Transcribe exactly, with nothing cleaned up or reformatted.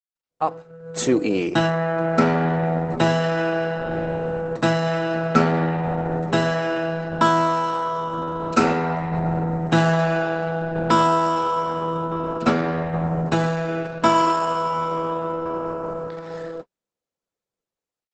up to E.